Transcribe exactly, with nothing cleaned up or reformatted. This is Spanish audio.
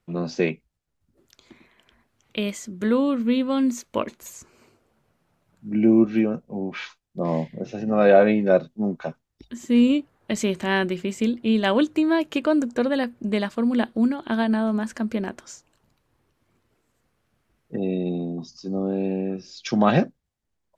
No sé. Es Blue Ribbon Sports. Blue Ribbon. Uf, no, esa sí no la voy a adivinar nunca. Sí, eh, sí, está difícil. Y la última, ¿qué conductor de la, de la Fórmula Uno ha ganado más campeonatos? Eh, este no es Schumacher.